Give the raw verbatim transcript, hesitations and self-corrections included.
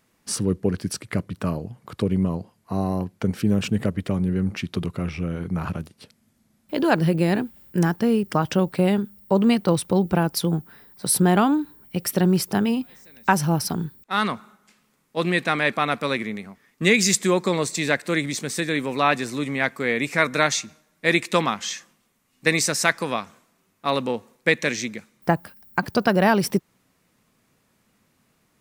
svoj politický kapitál, ktorý mal. A ten finančný kapitál neviem, či to dokáže nahradiť. Eduard Heger na tej tlačovke odmietol spoluprácu so Smerom, extrémistami a s Hlasom. Áno, odmietame aj pána Pellegriniho. Neexistujú okolnosti, za ktorých by sme sedeli vo vláde s ľuďmi, ako je Richard Raši, Erik Tomáš, Denisa Saková alebo Peter Žiga. Tak, ak to tak realisticky